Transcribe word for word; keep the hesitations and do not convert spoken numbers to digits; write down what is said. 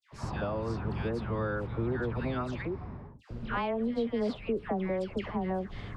So, is it goods or food or something on the street? I am taking a street vendor to kind of